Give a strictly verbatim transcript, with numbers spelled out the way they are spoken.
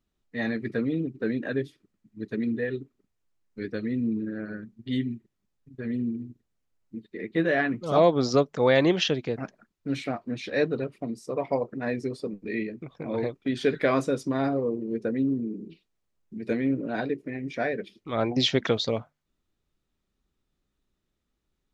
يعني فيتامين فيتامين ألف، فيتامين د، فيتامين آه، ج، فيتامين كده يعني، اه صح؟ بالظبط، هو يعني ايه مش شركات؟ مش مش قادر افهم الصراحة هو كان عايز يوصل لإيه يعني، او في شركة مثلا اسمها فيتامين، فيتامين ألف يعني، مش عارف. ما عنديش فكرة بصراحة.